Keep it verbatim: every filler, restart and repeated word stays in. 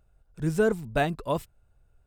reserve bank of